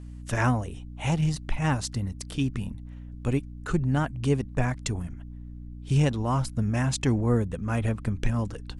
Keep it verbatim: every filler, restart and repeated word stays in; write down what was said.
Valley had his past in its keeping, but it could not give it back to him. He had lost the master word that might have compelled it.